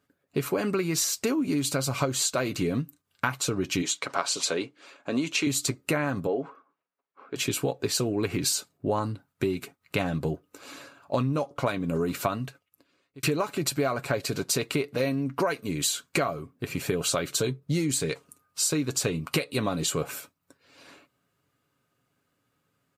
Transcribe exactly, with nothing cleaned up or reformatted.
If Wembley is still used as a host stadium at a reduced capacity, and you choose to gamble, which is what this all is, one big gamble, on not claiming a refund, if you're lucky to be allocated a ticket, then great news. Go, if you feel safe to. Use it. See the team. Get your money's worth.